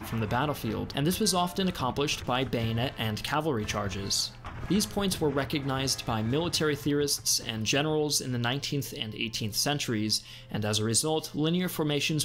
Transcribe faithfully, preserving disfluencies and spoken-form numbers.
from the battlefield, and this was often accomplished by bayonet and cavalry charges. These points were recognized by military theorists and generals in the nineteenth and eighteenth centuries, and as a result, linear formations